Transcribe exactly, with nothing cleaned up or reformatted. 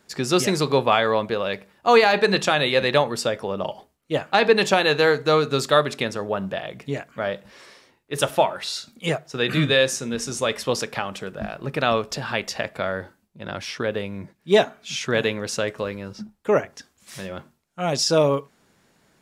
Because those yeah. things will go viral and be like, oh yeah, I've been to China. Yeah, they don't recycle at all. Yeah. I've been to China. They're, those garbage cans are one bag. Yeah. Right. It's a farce. Yeah. So they do this, and this is like supposed to counter that. Look at how high tech our, you know, shredding. Yeah. Shredding recycling is. Correct. Anyway. All right. So